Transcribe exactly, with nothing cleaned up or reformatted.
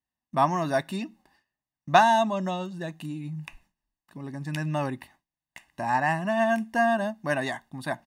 Vámonos de aquí. Vámonos de aquí. Como la canción de Ed Maverick. Tararán, tarán. Bueno, ya, como sea.